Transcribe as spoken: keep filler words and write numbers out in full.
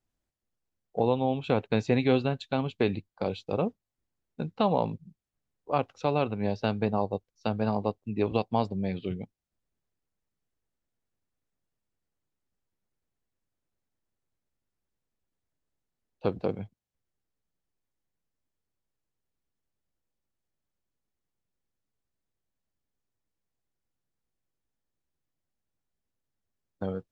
Olan olmuş artık. Hani seni gözden çıkarmış belli ki karşı taraf. Yani tamam, artık salardım ya, sen beni aldattın, sen beni aldattın diye uzatmazdım mevzuyu. Tabii tabii. Evet.